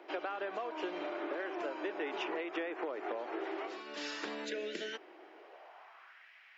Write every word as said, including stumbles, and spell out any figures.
About emotion, there's the vintage A J Foyt, Paul.